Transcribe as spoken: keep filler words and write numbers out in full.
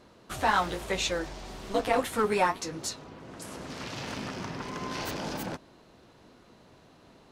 Found a fissure. Look out for reactant.